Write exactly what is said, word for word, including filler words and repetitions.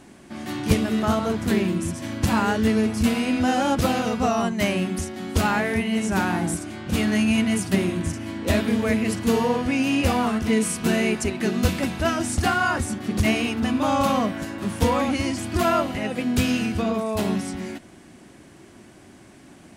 Give him all the praise. Hallelujah to him above all names. Fire in his eyes, healing in his veins. Everywhere his glory on display. Take a look at those stars, you can name them all. Before his throne, every knee falls.